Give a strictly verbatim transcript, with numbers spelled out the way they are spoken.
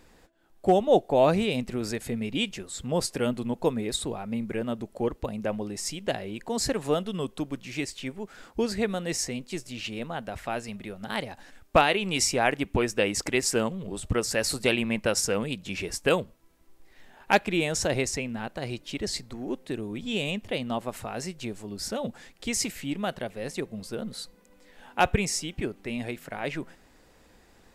Como ocorre entre os efemerídeos, mostrando no começo a membrana do corpo ainda amolecida e conservando no tubo digestivo os remanescentes de gema da fase embrionária, para iniciar depois da excreção os processos de alimentação e digestão. A criança recém-nata retira-se do útero e entra em nova fase de evolução, que se firma através de alguns anos. A princípio, tenra e frágil,